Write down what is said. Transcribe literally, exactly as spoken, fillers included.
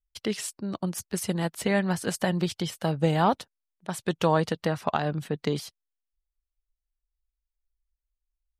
Wichtigsten uns ein bisschen erzählen, was ist dein wichtigster Wert? Was bedeutet der vor allem für dich?